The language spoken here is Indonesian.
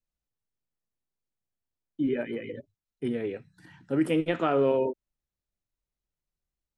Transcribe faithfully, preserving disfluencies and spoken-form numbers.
Iya, iya, iya. Iya, iya. Tapi kayaknya kalau